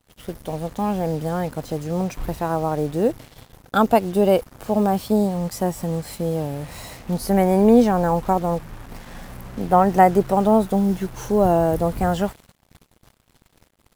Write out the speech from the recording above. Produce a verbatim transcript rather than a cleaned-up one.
parce que de temps en temps j'aime bien, et quand il y a du monde je préfère avoir les deux. Un pack de lait pour ma fille, donc ça, ça nous fait euh, une semaine et demie. J'en ai encore dans, dans la dépendance, donc du coup, euh, dans quinze jours.